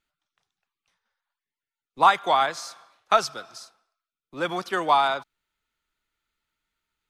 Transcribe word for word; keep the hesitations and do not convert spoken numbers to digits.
Likewise, husbands, live with your wives